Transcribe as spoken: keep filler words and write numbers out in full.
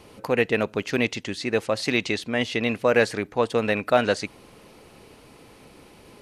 Accorded an opportunity to see the facilities mentioned in various reports on the Nkandla